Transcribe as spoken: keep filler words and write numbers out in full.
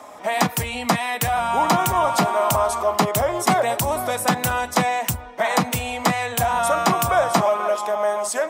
Efímero. Una noche nada más con mi baby. Si te gusta esa noche, ven dímelo. Son tus besos los que me encienden.